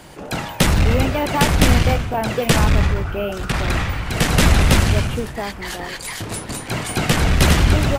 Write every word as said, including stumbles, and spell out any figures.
You ain't gonna talk to me a bit, so I'm getting off of your game, so get true stuff and guys.